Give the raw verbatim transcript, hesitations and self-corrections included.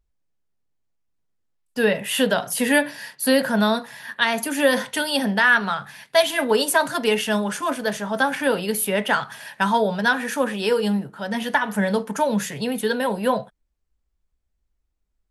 对，是的，其实所以可能，哎，就是争议很大嘛。但是我印象特别深，我硕士的时候，当时有一个学长，然后我们当时硕士也有英语课，但是大部分人都不重视，因为觉得没有用。